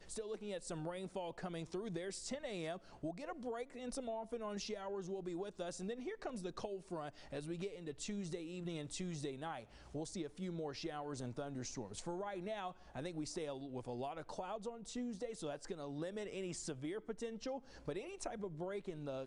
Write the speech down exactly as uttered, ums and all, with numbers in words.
Still looking at some rainfall coming through. There's ten A M We'll get a break and some off and on showers will be with us. And then here comes the cold front as we get into Tuesday evening and Tuesday night. We'll see a few more showers and thunderstorms. For right now, I think we stay with a lot of clouds on Tuesday, so that's going to limit any severe potential. But any type of break in the